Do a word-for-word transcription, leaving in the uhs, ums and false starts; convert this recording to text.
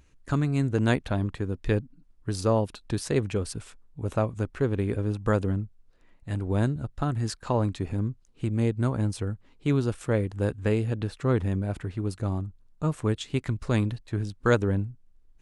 coming in the night time to the pit, resolved to save Joseph, without the privity of his brethren. And when, upon his calling to him, he made no answer, he was afraid that they had destroyed him after he was gone, of which he complained to his brethren.